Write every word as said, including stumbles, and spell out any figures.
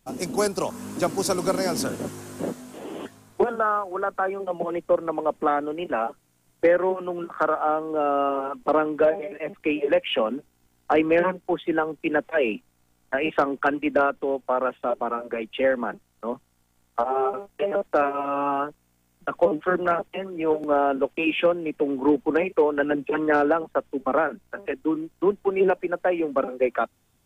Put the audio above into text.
enkwentro dyan po sa lugar na yan, sir? Well, uh, wala tayong na-monitor na mga plano nila, pero nung nakaraang uh, barangay F K election ay meron po silang pinatay na isang kandidato para sa barangay chairman, no? Uh, kaya uh, na-confirm natin yung uh, location nitong grupo na ito na nandiyan nga lang sa Tumaran. Kasi dun, dun po nila pinatay yung barangay captain.